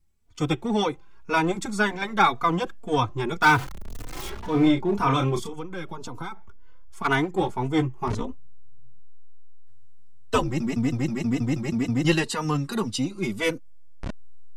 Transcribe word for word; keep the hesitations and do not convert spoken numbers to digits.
Chủ tịch Quốc hội là những chức danh lãnh đạo cao nhất của nhà nước ta. Hội nghị cũng thảo luận một số vấn đề quan trọng khác. Phản ánh của phóng viên Hoàng Dũng. Tổng Bí thư nhiệt liệt chào mừng các đồng chí ủy viên